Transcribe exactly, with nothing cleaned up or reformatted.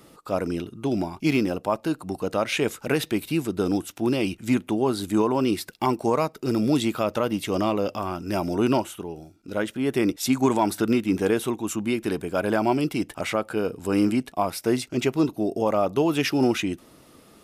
Carmil Duma, Irinel Patâc, bucătar șef, respectiv Dănuț Punei, virtuos violonist, ancorat în muzica tradițională a neamului nostru. Dragi prieteni, sigur v-am stârnit interesul cu subiectele pe care le-am amintit, așa că vă invit astăzi, începând cu ora douăzeci și unu și